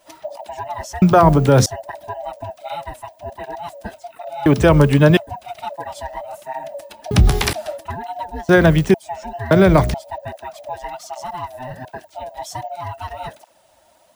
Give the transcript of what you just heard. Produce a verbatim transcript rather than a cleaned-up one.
Sainte-Barbe d'As. Au terme d'une année, l'invité à l'artiste.